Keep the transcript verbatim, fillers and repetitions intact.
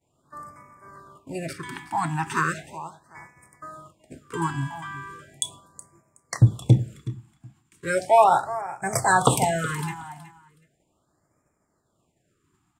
นี่เลยคือพริกป่นนะคะพริกป่นแล้วก็น้ำตาลทราย